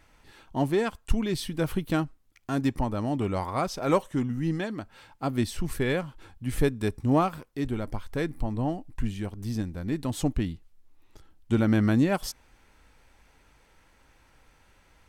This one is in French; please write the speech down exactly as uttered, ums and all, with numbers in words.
envers tous les Sud-Africains, indépendamment de leur race, alors que lui-même avait souffert du fait d'être noir et de l'apartheid pendant plusieurs dizaines d'années dans son pays. De la même manière,